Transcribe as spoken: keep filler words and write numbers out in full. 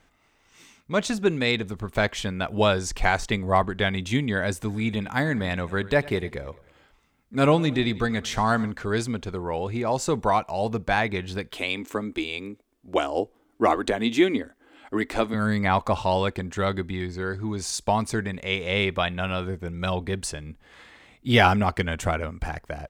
Much has been made of the perfection that was casting Robert Downey Junior as the lead in Iron Man over a decade ago. Not only did he bring a charm and charisma to the role, he also brought all the baggage that came from being, well, Robert Downey Junior, a recovering alcoholic and drug abuser who was sponsored in A A by none other than Mel Gibson. Yeah, I'm not going to try to unpack that.